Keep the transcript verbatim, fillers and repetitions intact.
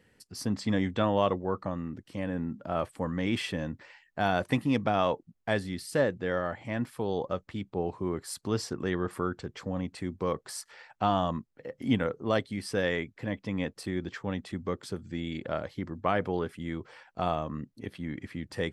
since, you know, you've done a lot of work on the Canon uh, formation, uh, thinking about, as you said, there are a handful of people who explicitly refer to twenty-two books, um, you know, like you say, connecting it to the twenty-two books of the uh, Hebrew Bible. If you, um, if you, if you take